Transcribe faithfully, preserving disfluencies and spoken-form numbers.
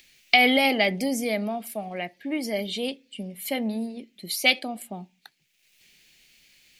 Elle est la deuxième enfant la plus âgée d'une famille de sept enfants.